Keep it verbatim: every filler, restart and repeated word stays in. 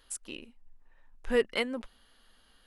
ski put in the